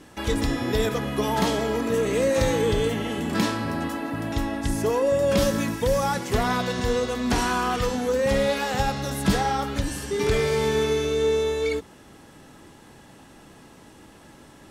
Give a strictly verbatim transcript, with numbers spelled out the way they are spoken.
It's never gonna end. So before I drive another mile away, I have to stop and see.